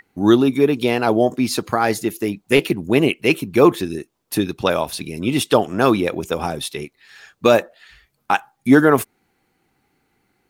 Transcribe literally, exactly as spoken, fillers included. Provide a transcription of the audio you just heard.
really good again. I won't be surprised if they, they could win it. They could go to the, to the playoffs again. You just don't know yet with Ohio State, but I, you're going to